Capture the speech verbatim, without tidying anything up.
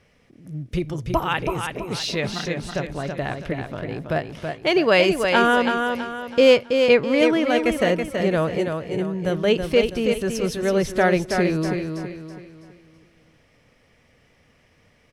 people's, people's bodies, bodies shift and stuff, stuff like that. Like pretty that, funny. But, but anyways, anyways um, um, it, it, it really, it really, like I said, like I said you know, in, in, in, in the late fifties, this was really starting to... to